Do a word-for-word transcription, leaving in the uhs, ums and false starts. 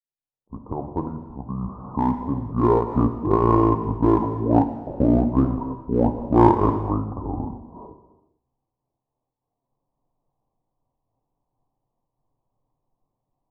The companies produce shirts and jackets and then work clothing, sportswear, and raincoats.